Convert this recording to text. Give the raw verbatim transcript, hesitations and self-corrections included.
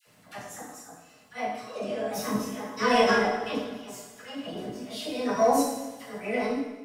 I tried to do a sound to go. Now I have a, it's pretty painful. Shoot in the holes on the rear end.